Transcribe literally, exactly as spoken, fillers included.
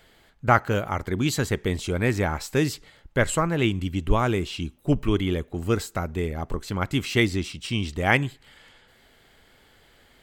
Dacă ar trebui să se pensioneze astăzi, persoanele individuale și cuplurile cu vârsta de aproximativ șaizeci și cinci de ani